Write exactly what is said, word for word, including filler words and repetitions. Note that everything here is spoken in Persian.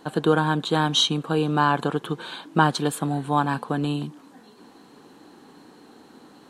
دفعه دور هم جمع شیم پای مردا رو تو مجلسمون وا نکنین.